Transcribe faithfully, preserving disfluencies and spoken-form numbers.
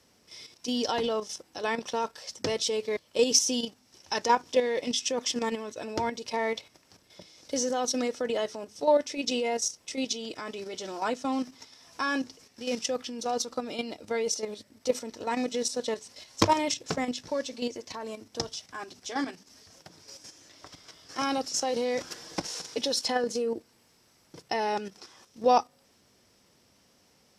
D. I Love alarm clock, the bed shaker. A. C. adapter, instruction manuals and warranty card. This is also made for the iPhone four, three G S, three G and the original iPhone. And the instructions also come in various different languages such as Spanish, French, Portuguese, Italian, Dutch and German. And at the side here, it just tells you um, what